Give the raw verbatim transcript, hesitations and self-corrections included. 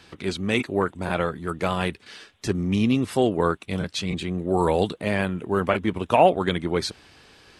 is Make Work Matter, your guide to meaningful work in a changing world. And we're inviting people to call. We're going to give away some